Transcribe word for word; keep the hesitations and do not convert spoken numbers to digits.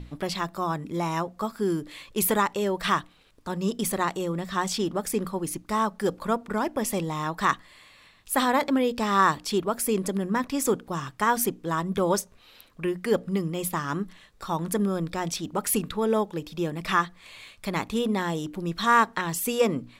ประชากรแล้วก็คืออิสราเอลค่ะตอนนี้อิสราเอลนะคะฉีดวัคซีนโควิด สิบเก้า เกือบครบ ร้อยเปอร์เซ็นต์ แล้วค่ะสหรัฐอเมริกาฉีดวัคซีนจำนวนมากที่สุดกว่าเก้าสิบล้านโดสหรือเกือบหนึ่งในสามของจำนวนการฉีดวัคซีนทั่วโลกเลยทีเดียวนะคะขณะที่ในภูมิภาคอาเซียน